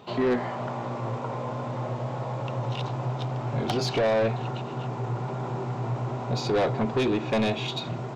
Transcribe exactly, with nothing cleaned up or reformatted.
here. There's this guy. Just about completely finished.